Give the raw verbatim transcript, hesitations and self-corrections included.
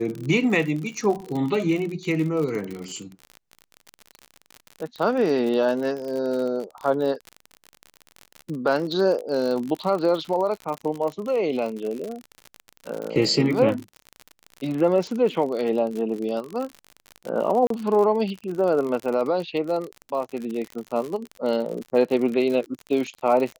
bilmediğin birçok konuda yeni bir kelime öğreniyorsun. E tabii yani e, hani bence e, bu tarz yarışmalara katılması da eğlenceli. E, Kesinlikle. Ve izlemesi de çok eğlenceli bir yandan. E, ama bu programı hiç izlemedim mesela. Ben şeyden bahsedeceksin sandım. E, T R T bir'de yine üçte üç tarih